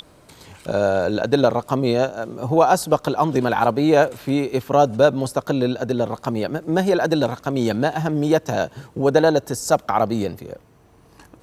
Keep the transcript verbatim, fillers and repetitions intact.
الأدلة الرقمية، هو أسبق الأنظمة العربية في إفراد باب مستقل للأدلة الرقمية. ما هي الأدلة الرقمية؟ ما أهميتها ودلالة السبق عربيا فيها؟